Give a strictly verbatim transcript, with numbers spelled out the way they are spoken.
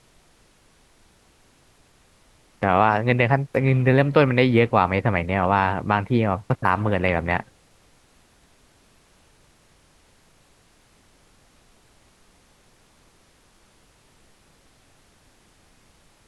แต่ว่าเงินเดือนขั้นเงินเดือนเริ่มต้นมันได้เยอะกว่าไหมสมัยเนี้ยว่าบางที่ก็สามหมื่นอะไรแบบเนี้ย